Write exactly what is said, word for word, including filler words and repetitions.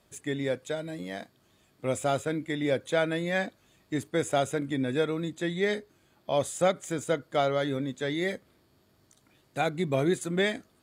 इसके लिए अच्छा नहीं है, प्रशासन के लिए अच्छा नहीं है। इस पे शासन की नज़र होनी चाहिए और सख्त से सख्त कार्रवाई होनी चाहिए ताकि भविष्य में